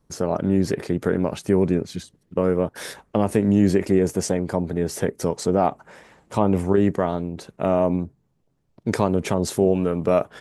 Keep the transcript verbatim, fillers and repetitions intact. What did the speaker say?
So like Musically, pretty much the audience just took over, and I think Musically is the same company as TikTok, so that kind of rebrand um and kind of transform them. But